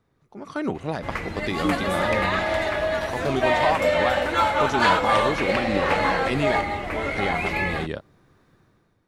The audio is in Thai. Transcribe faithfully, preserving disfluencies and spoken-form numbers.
ก็ไม่ค่อยหนุกเท่าไรเปล่าปกติเอาจริงๆแล้วเขาคงมีคนชอบแต่ว่าคนส่วนใหญ่ไปรู้สึกว่ามันดีไอ้นี่แหละพยายามทำตรงนี้เยอะ